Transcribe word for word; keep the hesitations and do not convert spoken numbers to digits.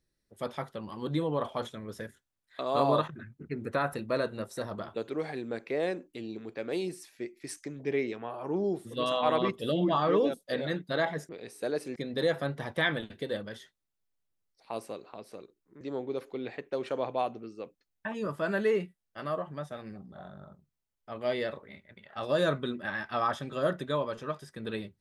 وفاتحه اكتر من دي، ما بروحهاش لما بسافر. انا اه. بروح الاماكن بتاعه البلد نفسها بقى. ده تروح المكان اللي متميز في في اسكندريه، معروف مثلا عربيه بالظبط، لو فول كده معروف ان بتاع. انت رايح السلاسل. اسكندريه فانت هتعمل كده يا باشا. حصل حصل، دي موجوده في كل حته وشبه بعض بالظبط. ايوه، فانا ليه انا اروح مثلا آه، اغير يعني اغير بال... أو عشان غيرت جو يا باشا رحت اسكندريه.